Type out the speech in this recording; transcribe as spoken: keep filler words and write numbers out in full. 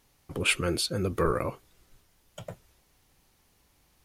establishments in the borough.